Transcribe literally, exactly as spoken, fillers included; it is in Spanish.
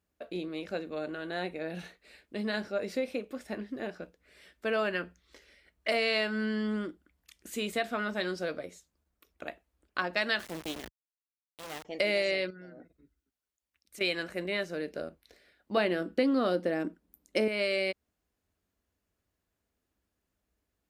Y me dijo tipo, no, nada que ver, no es nada hot. Y yo dije, posta, no es nada hot. Pero bueno, eh, sí, ser famosa en un solo país. Re. Acá en Argentina. En Argentina eh, sobre todo. Sí, en Argentina sobre todo. Bueno, tengo otra. Eh,